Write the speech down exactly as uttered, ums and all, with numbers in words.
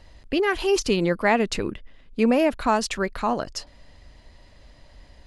Be not hasty in your gratitude. You may have cause to recall it.